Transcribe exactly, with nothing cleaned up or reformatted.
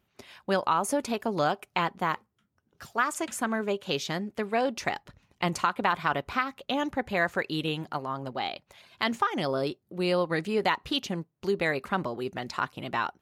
We'll also take a look at that classic summer vacation, the road trip, and talk about how to pack and prepare for eating along the way. And finally, we'll review that peach and blueberry crumble we've been talking about.